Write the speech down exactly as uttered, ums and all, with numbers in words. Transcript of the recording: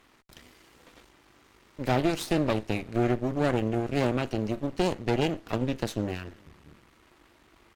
Gailur zenbaitek geure buruaren neurria ematen digute beren handitasunean.